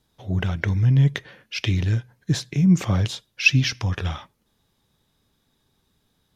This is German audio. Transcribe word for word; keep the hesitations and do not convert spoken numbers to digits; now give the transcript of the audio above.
Bruder Dominik Stehle ist ebenfalls Skisportler.